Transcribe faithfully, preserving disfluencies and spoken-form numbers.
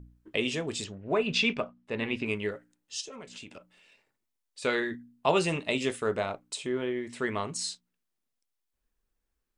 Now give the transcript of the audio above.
Asia, which is way cheaper than anything in Europe. So much cheaper. So I was in Asia for about two, three months.